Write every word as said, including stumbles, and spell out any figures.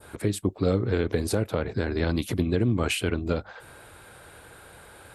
Facebook'la benzer tarihlerde, yani iki binlerin başlarında